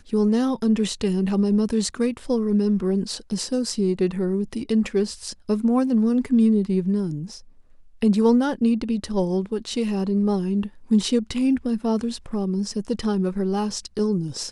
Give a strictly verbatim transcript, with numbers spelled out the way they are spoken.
You will now understand how my mother's grateful remembrance associated her with the interests of more than one community of nuns, and you will not need to be told what she had in mind when she obtained my father's promise at the time of her last illness.